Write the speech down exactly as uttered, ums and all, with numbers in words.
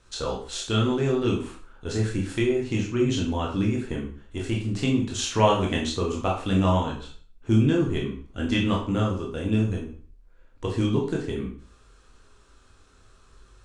himself sternly aloof, as if he feared his reason might leave him if he continued to strive against those baffling eyes, who knew him and did not know that they knew him, but who looked at him